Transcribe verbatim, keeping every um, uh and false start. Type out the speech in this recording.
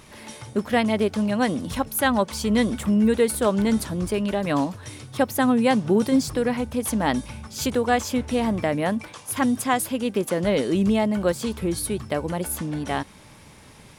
우크라이나 대통령은 협상 없이는 종료될 수 없는 전쟁이라며 협상을 위한 모든 시도를 할 테지만 시도가 실패한다면 삼 차 세계대전을 의미하는 것이 될 수 있다고 말했습니다.